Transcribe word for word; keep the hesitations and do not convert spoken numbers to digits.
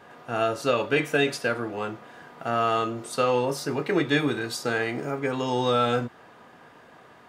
Uh, so big thanks to everyone. Um, so let's see, what can we do with this thing? I've got a little uh,